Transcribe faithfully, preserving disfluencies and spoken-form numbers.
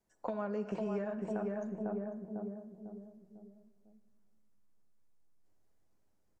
com alegria, exato, exato.